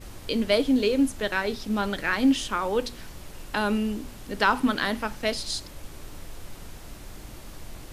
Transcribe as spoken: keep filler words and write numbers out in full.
in welchen Lebensbereich man reinschaut, ähm, darf man einfach feststellen,